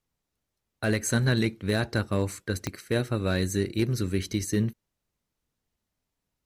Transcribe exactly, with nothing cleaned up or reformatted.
Alexander legt Wert darauf, dass die Querverweise ebenso wichtig sind